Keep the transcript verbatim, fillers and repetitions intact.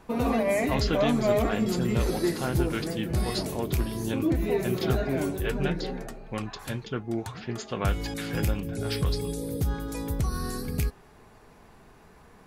Außerdem sind einzelne Ortsteile durch die Postautolinien Entlebuch-Ebnet und Entlebuch-Finsterwald-Quellen erschlossen.